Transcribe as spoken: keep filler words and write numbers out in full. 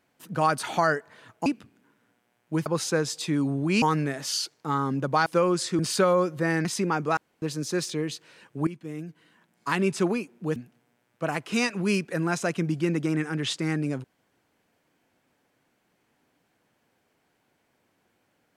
God's heart. Weep with, the Bible says to weep on this. Um, the Bible, those who, so then I see my black brothers and sisters weeping. I need to weep with them, but I can't weep unless I can begin to gain an understanding of